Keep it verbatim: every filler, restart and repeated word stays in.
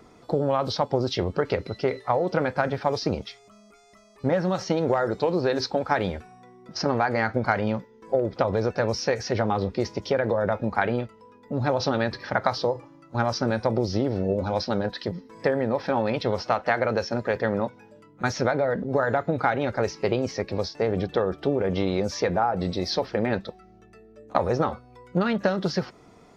com um lado só positivo. Por quê? Porque a outra metade fala o seguinte: mesmo assim, guardo todos eles com carinho. Você não vai ganhar com carinho, ou talvez até você seja masoquista e queira guardar com carinho um relacionamento que fracassou, um relacionamento abusivo, ou um relacionamento que terminou finalmente, você está até agradecendo que ele terminou, mas você vai guardar com carinho aquela experiência que você teve de tortura, de ansiedade, de sofrimento? Talvez não. No entanto, se